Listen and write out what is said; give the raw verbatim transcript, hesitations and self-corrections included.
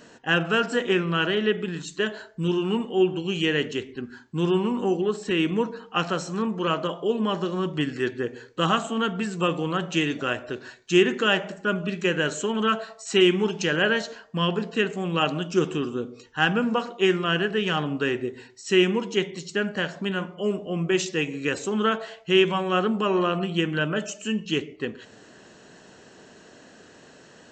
Əvvəlcə Elnarə ilə birlikdə Nurunun olduğu yerə getdim. Nurunun oğlu Seymur atasının burada olmadığını bildirdi. Daha sonra biz vaqona geri qayıtdıq. Geri qayıtdıqdan bir qədər sonra Seymur gələrək mobil telefonlarını götürdü. Həmin vaxt Elnarə də yanımdaydı. Seymur getdikdən təxminən on on beş dəqiqə sonra heyvanların balalarını yemləmək üçün getdim.